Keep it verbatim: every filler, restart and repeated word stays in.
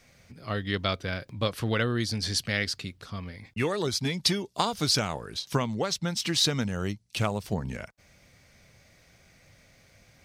argue about that. But for whatever reasons, Hispanics keep coming. You're listening to Office Hours from Westminster Seminary, California.